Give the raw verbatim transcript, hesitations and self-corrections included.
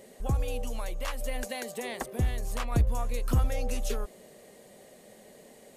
Want me do my dance, dance, dance, dance. Pants in my pocket, come and get your